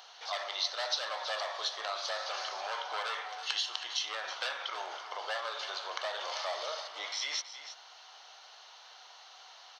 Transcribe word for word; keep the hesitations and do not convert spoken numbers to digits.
Administrația locală a fost finanțată într-un mod corect și suficient pentru programele de dezvoltare locală. Există